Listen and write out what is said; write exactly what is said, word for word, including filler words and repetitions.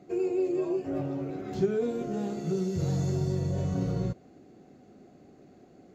turn on the light.